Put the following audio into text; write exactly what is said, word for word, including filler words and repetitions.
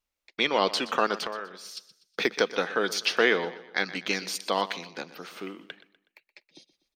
Meanwhile, two Carnotaurs picked up the herd's trail and began stalking them for food.